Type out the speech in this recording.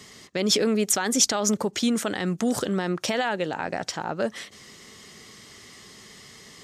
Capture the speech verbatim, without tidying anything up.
Wenn ich irgendwie zwanzigtausend Kopien von einem Buch in meinem Keller gelagert habe,